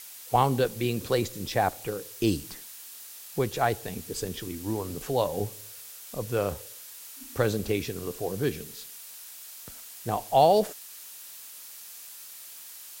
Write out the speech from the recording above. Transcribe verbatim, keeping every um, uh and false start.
wound up being placed in chapter eight, which I think essentially ruined the flow of the presentation of the four visions. Now, all